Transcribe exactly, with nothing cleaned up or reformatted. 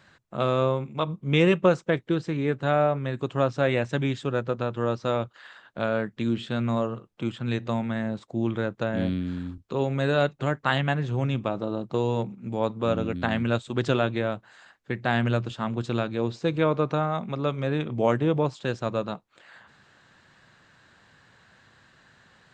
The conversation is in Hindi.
अ, अब मेरे पर्सपेक्टिव से ये था, मेरे को थोड़ा सा ऐसा भी इशू रहता था थोड़ा सा, ट्यूशन और ट्यूशन लेता हूँ मैं, स्कूल रहता है, हम्म। तो मेरा थोड़ा टाइम मैनेज हो नहीं पाता था। तो बहुत बार अगर टाइम हम्म। मिला सुबह चला गया, फिर टाइम मिला तो शाम को चला गया। उससे क्या होता था, मतलब मेरे बॉडी पे बहुत स्ट्रेस आता था।